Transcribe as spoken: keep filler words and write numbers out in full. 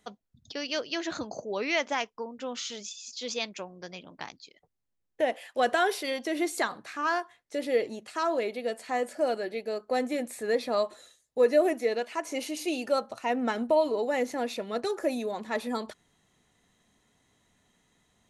又又又是很活跃在公众视视线中的那种感觉。对，我当时就是想他，就是以他为这个猜测的这个关键词的时候，我就会觉得他其实是一个还蛮包罗万象，什么都可以往他身上